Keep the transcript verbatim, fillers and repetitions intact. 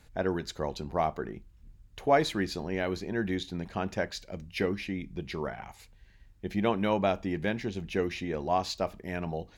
at a Ritz-Carlton property. Twice recently, I was introduced in the context of Joshi the giraffe. If you don't know about the adventures of Joshi, a lost stuffed animal